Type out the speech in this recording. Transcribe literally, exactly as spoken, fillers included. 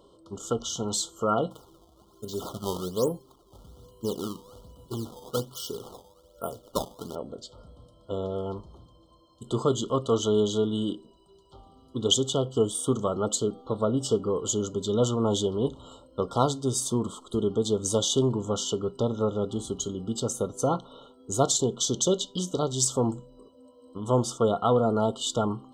Infections Fright. Is it favorable? Nie, in, infection Fright. No, to miał być. Ehm, I tu chodzi o to, że jeżeli uderzycie jakiegoś surwa, znaczy powalicie go, że już będzie leżał na ziemi, to każdy surw, który będzie w zasięgu waszego terror radiusu, czyli bicia serca, zacznie krzyczeć i zdradzi swą, wam swoja aura na jakiś tam